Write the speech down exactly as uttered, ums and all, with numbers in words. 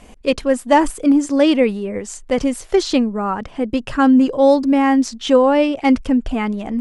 It was thus in his later years that his fishing rod had become the old man's joy and companion.